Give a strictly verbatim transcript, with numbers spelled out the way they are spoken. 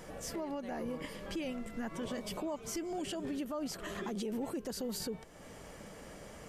Słowo daję. Piękna to rzecz. Chłopcy muszą być w wojsku, a dziewuchy to są super.